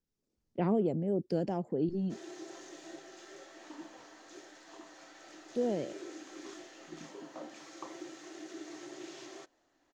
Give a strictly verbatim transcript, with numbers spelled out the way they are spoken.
然后也没有得到回音。对。